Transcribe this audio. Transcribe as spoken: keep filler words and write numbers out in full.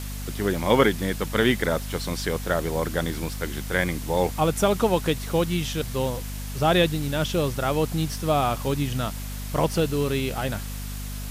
To ti budem hovoriť, nie je to prvýkrát, čo som si otrávil organizmus, takže tréning bol. Ale celkovo, keď chodíš do zariadení našeho zdravotníctva a chodíš na procedúry, aj na